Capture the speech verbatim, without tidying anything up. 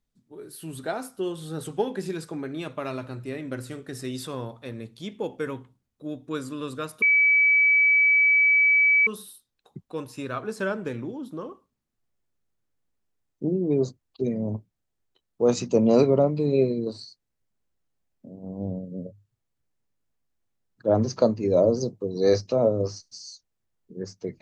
Pues, sus gastos, o sea, supongo que sí les convenía para la cantidad de inversión que se hizo en equipo, pero cu- pues los gastos considerables eran de luz, ¿no? Y este, pues si tenías grandes, mm, grandes cantidades de, pues, de estas, este,